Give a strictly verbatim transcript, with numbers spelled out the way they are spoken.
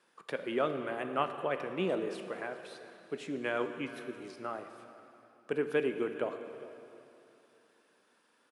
To a young man, not quite a nihilist perhaps, which you know eats with his knife, but a very good doctor.